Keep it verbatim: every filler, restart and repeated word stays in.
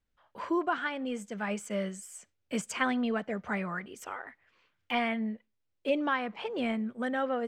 who behind these devices is telling me what their priorities are? And in my opinion, Lenovo